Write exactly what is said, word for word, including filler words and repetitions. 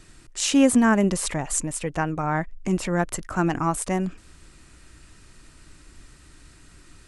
"She is not in distress, Mister Dunbar," interrupted Clement Austin.